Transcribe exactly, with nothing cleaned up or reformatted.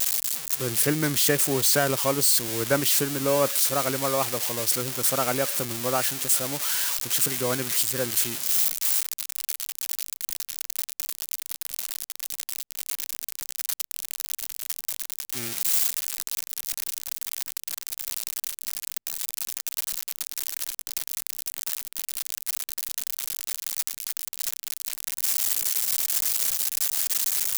الفيلم مش شايفه سهل خالص، وده مش فيلم اللي هو تتفرج عليه مرة واحدة وخلاص، لازم تتفرج عليه أكتر من مرة عشان تفهمه وتشوف الجوانب الكتيرة اللي فيه. مم.